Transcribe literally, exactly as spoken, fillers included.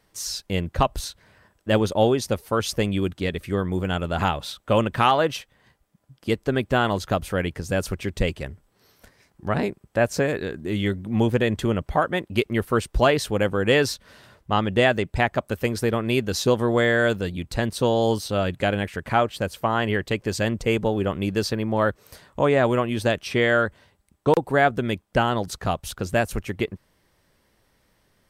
in cups. That was always the first thing you would get if you were moving out of the house. Going to college, get the McDonald's cups ready because that's what you're taking. Right? That's it. You're moving into an apartment, getting your first place, whatever it is. Mom and Dad, they pack up the things they don't need, the silverware, the utensils. Uh, got an extra couch, that's fine. Here, take this end table. We don't need this anymore. Oh, yeah, we don't use that chair. Go grab the McDonald's cups because that's what you're getting.